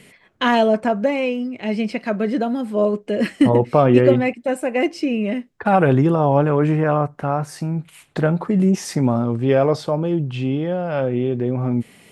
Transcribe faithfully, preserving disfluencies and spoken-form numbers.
Ah, ela tá bem. A gente acabou de dar uma volta. Opa, e E como aí? é que tá essa gatinha? Cara, a Lila, olha, hoje ela tá assim, tranquilíssima. Eu vi ela só ao meio-dia, aí dei um rango.